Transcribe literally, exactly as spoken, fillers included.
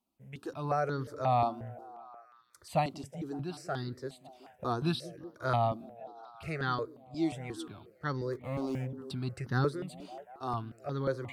because a lot of um, scientists, even this scientist, uh, this um, came out years and years ago, probably early to mid two thousands. Um, otherwise, I'm